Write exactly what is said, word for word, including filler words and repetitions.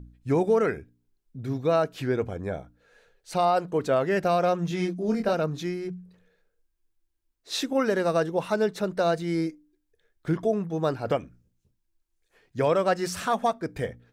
요거를 누가 기회로 봤냐? 산골짜기의 다람쥐 우리 다람쥐 시골 내려가가지고 하늘 천따지 글 공부만 하던 여러 가지 사화 끝에